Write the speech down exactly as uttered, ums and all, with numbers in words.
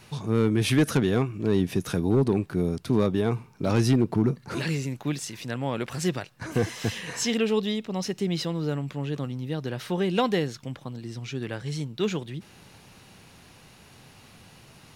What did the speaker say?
Euh, mais je vais très bien, il fait très beau, donc euh, tout va bien. La résine coule. La résine coule, c'est finalement le principal. Cyril, aujourd'hui, pendant cette émission, nous allons plonger dans l'univers de la forêt landaise, comprendre les enjeux de la résine d'aujourd'hui.